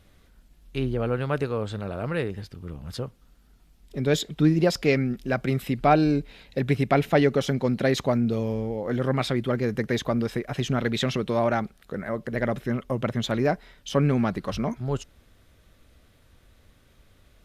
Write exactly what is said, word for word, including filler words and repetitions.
Y llevar los neumáticos en el alambre, y dices tú, pero macho. Entonces, ¿tú dirías que la principal, el principal fallo que os encontráis cuando, el error más habitual que detectáis cuando hacéis una revisión, sobre todo ahora de cara a operación, operación salida, son neumáticos, ¿no? Mucho.